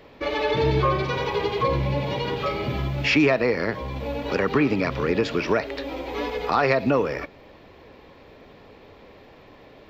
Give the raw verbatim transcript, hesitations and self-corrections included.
She had air, but her breathing apparatus was wrecked. I had no air.